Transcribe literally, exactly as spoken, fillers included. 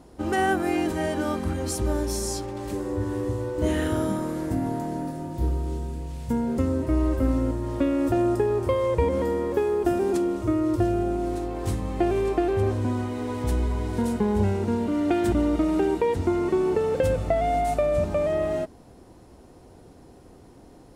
Merry little Christmas now.